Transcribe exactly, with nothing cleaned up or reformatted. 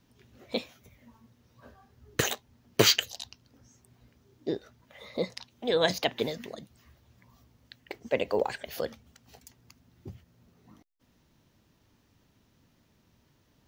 Ew, I stepped in his blood. Better go wash my foot.